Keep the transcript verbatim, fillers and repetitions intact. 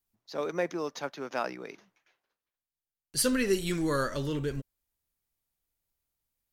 So it might be a little tough to evaluate. Somebody that you were a little bit more